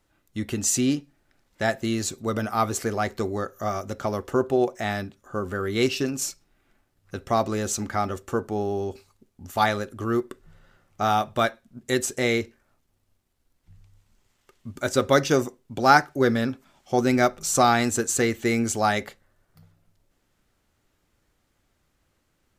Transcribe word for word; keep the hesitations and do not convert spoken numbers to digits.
You can see that these women obviously like the, uh, the color purple and her variations. It probably is some kind of purple violet group. Uh, but it's a, it's a bunch of black women holding up signs that say things like,